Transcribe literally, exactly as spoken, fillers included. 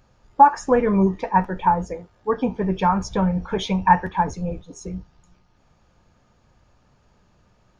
Fox later moved to advertising, working for the Johnstone and Cushing advertising agency.